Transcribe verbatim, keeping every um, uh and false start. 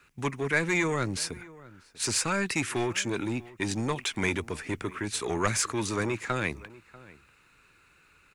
But whatever your answer, society fortunately is not made up of hypocrites or rascals of any kind.